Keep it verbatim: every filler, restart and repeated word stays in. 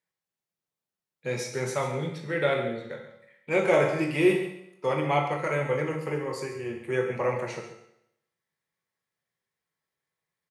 É, se pensar muito, verdade mesmo, cara. Não, cara, te liguei, tô animado pra caramba. Lembra que eu falei pra você que, que eu ia comprar um cachorro?